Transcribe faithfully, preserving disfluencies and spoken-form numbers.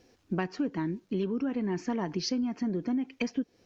Batzuetan, liburuaren azala diseinatzen dutenek ez dute